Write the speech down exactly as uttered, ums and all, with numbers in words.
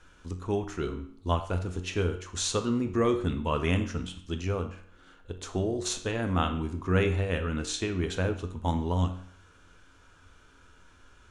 The courtroom, like that of a church, was suddenly broken by the entrance of the judge, a tall, spare man with grey hair and a serious outlook upon life.